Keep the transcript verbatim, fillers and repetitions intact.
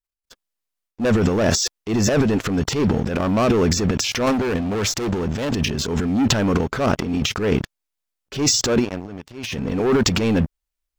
Nevertheless, it is evident from the table that our model exhibits stronger and more stable advantages over multimodal C O T in each grade. Case study and limitation. In order to gain a